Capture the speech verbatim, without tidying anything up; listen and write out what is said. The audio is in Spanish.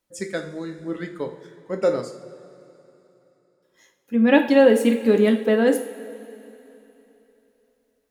Mexican muy, muy rico. Cuéntanos. Primero quiero decir que Uriel Pedo es